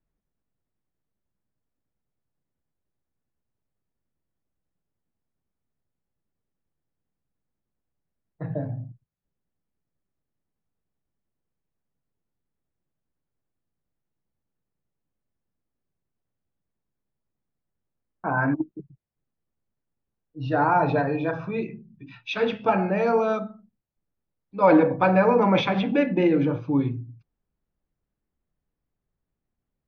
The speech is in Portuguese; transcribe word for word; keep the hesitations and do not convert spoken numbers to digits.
Ah, já, já, eu já fui. Chá de panela. Olha, panela não, mas chá de bebê eu já fui.